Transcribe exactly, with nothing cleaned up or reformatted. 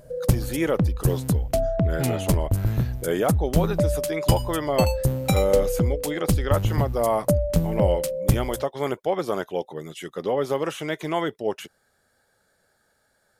kritizirati kroz to. Ne, mm. znaš, ono, jako vodite sa tim klokovima, se mogu igrati s igračima da, ono, imamo i takozvane povezane klokove, znači kad ovaj završi neki novi počin,